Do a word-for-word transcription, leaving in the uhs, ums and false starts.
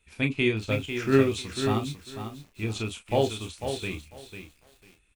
You think he is as true as the sun, he is as false as the sea.